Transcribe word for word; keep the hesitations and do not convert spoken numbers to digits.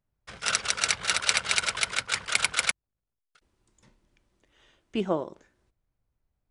Behold,